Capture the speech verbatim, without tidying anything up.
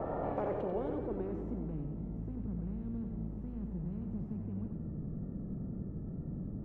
para que o ano comece bem.